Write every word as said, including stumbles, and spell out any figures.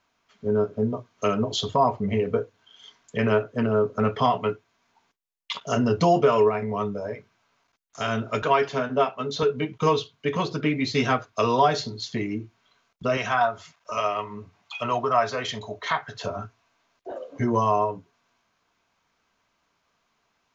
in a in not, uh, not so far from here, but in a in a an apartment, and the doorbell rang one day, and a guy turned up, and so because because the B B C have a license fee, they have um, an organisation called Capita, who are